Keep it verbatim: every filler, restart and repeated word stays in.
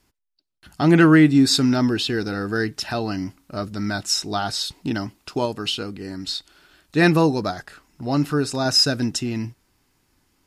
I'm going to read you some numbers here that are very telling of the Mets' last, you know, twelve or so games. Dan Vogelbach, one for his last seventeen.